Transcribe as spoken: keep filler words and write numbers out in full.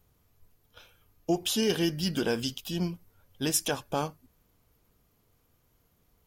Au pied raidi de la victime, l'escarpin